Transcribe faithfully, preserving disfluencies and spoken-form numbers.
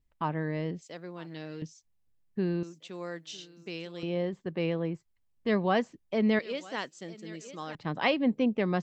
Potter is. Everyone knows who George Bailey is, the Baileys. There was, and there is that sense in these smaller towns. I even think there must